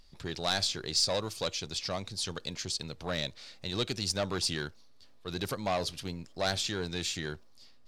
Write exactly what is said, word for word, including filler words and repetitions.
period last year, a solid reflection of the strong consumer interest in the brand. And you look at these numbers here for the different models between last year and this year,